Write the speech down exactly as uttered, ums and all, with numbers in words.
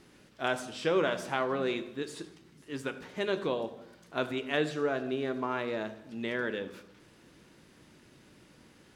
us and showed us how really this is the pinnacle of the Ezra-Nehemiah narrative.